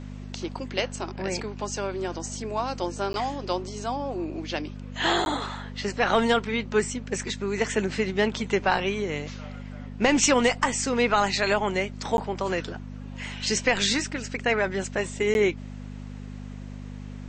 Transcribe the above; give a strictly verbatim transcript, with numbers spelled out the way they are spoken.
qui est complète. Oui. Est-ce que vous pensez revenir dans six mois, dans un an, dans dix ans ou, ou jamais? Oh, j'espère revenir le plus vite possible parce que je peux vous dire que ça nous fait du bien de quitter Paris. Et... même si on est assommé par la chaleur, on est trop content d'être là. J'espère juste que le spectacle va bien se passer. Et...